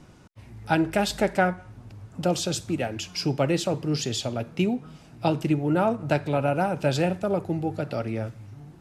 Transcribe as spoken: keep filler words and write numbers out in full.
En cas que cap dels aspirants superés el procés selectiu, el tribunal declararà deserta la convocatòria.